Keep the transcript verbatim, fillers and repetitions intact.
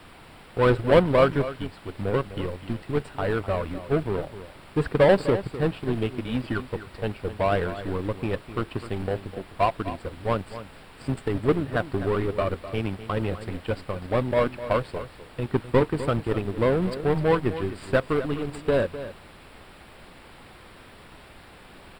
or as one larger piece with more appeal due to its higher value overall. This could also potentially make it easier for potential buyers who are looking at purchasing multiple properties at once, since they wouldn't have to worry about obtaining financing just on one large parcel, and could focus on getting loans or mortgages separately instead.